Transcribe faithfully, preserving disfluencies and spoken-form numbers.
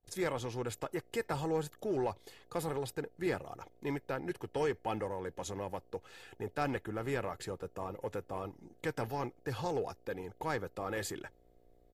vierasosuudesta ja ketä haluaisit kuulla Kasarilasten vieraana. Nimittäin nyt kun toi Pandora-lipas on avattu, niin tänne kyllä vieraaksi otetaan, otetaan ketä vaan te haluatte, niin kaivetaan esille.